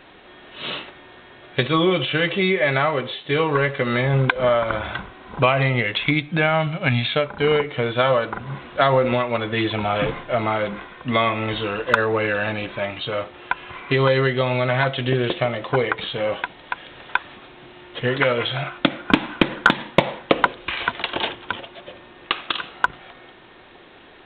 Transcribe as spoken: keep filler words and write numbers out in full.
It's a little tricky, and I would still recommend uh, biting your teeth down when you suck through it, because I would I wouldn't want one of these in my in my lungs or airway or anything. So anyway, we're going. I'm gonna have to do this kind of quick. So here it goes.